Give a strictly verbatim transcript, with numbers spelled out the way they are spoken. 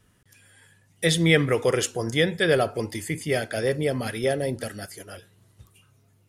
Es miembro correspondiente de la Pontificia Academia Mariana Internacional.